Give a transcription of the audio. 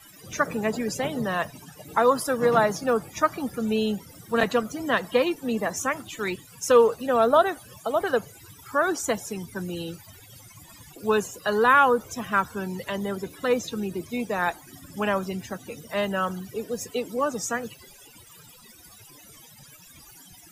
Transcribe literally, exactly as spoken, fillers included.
trucking, as you were saying that, I also realized, you know, trucking for me, when I jumped in that, gave me that sanctuary. So, you know, a lot of a lot of the processing for me was allowed to happen, and there was a place for me to do that when I was in trucking, and um, it was it was a sanctuary.